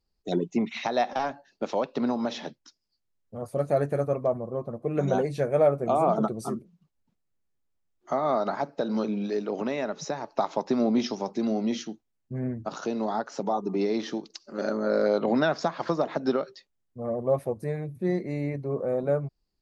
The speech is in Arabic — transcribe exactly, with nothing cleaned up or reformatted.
ثلاثين حلقه ما فوتت منهم مشهد. انا اتفرجت عليه ثلاث اربع مرات، انا كل لما انا الاقيه شغال على التلفزيون اه كنت انا بسيبه. اه انا حتى الم... ال- الاغنيه نفسها بتاع فاطمه وميشو، فاطمه وميشو امم اخين وعكس بعض بيعيشوا. آه، الاغنيه نفسها حافظها لحد دلوقتي. الله فطين في ايده قلم.